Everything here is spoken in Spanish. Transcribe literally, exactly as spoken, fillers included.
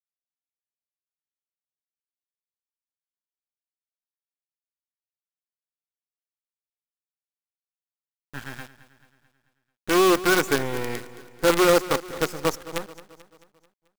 ¿Tú, tú eres de... ¿Tú alguna vez practicaste básquetbol?